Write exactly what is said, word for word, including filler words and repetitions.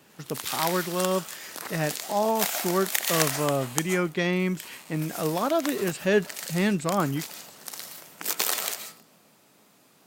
the Power Glove. It had all sorts of uh, video games, and a lot of it is head hands-on. You